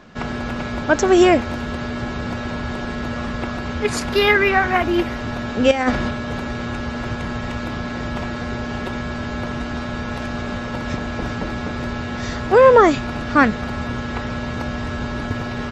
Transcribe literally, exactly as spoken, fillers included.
What's over here? It's scary already. Yeah. Where am I? Hon.